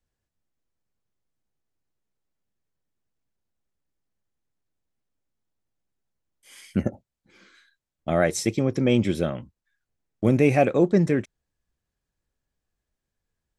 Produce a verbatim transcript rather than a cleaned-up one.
All right, sticking with the manger zone. When they had opened their